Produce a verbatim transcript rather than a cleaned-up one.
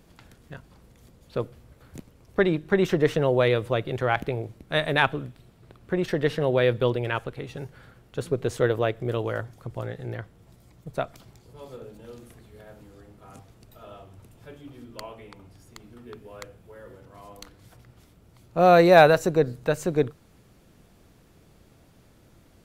Yeah. So pretty pretty traditional way of like interacting, an app, pretty traditional way of building an application, just with this sort of like middleware component in there. What's up? With all the nodes that you have in your ring pop, um, how do you do logging to see who did what, where it went wrong? Uh, yeah, that's a good that's a good